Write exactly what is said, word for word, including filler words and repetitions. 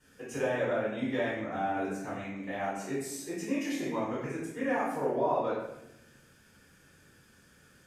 today about a new game uh, that's coming out. It's, it's an interesting one because it's been out for a while, but